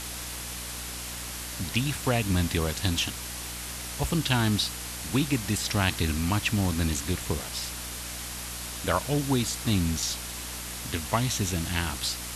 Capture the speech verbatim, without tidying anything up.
Defragment your attention. Oftentimes, we get distracted much more than is good for us. There are always things, devices and apps